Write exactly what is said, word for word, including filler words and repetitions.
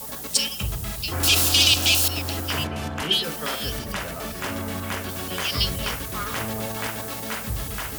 Major project in